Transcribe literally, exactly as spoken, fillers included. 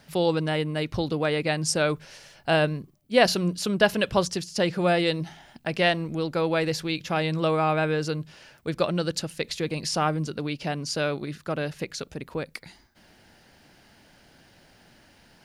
four and they and they pulled away again. So um, yeah, some some definite positives to take away. And again, we'll go away this week, try and lower our errors, and we've got another tough fixture against Sirens at the weekend, so we've got to fix up pretty quick.